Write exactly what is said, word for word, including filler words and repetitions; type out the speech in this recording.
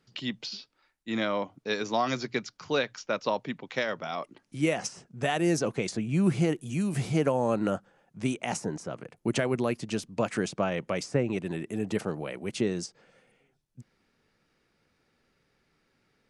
keeps, you know, as long as it gets clicks, that's all people care about. Yes, that is okay. So you hit, you've hit on the essence of it, which I would like to just buttress by by saying it in a, in a different way, which is